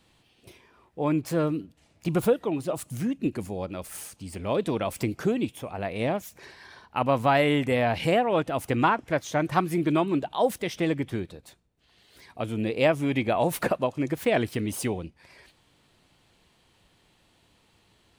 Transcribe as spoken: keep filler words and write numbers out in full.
Und ähm, die Bevölkerung ist oft wütend geworden auf diese Leute oder auf den König zuallererst. Aber weil der Herold auf dem Marktplatz stand, haben sie ihn genommen und auf der Stelle getötet. Also eine ehrwürdige Aufgabe, auch eine gefährliche Mission.